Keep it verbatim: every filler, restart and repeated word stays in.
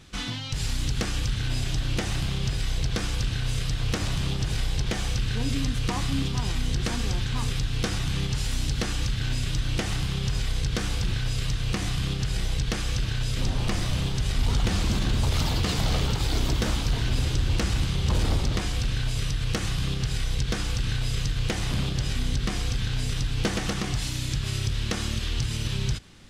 Radiant's bottom tower is under attack.